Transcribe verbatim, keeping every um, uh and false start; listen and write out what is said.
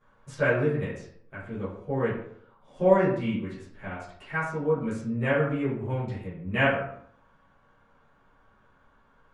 Must I live in it, after the horrid, horrid deed which is past? Castlewood must never be a home to him, never.